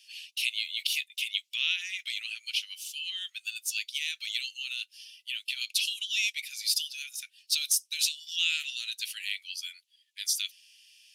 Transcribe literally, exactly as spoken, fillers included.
can you you can can you buy, but you don't have much of a farm, and then it's like, yeah, but you don't want to, you know, give up totally because you still do have this. So it's there's a lot a lot of different angles and and stuff.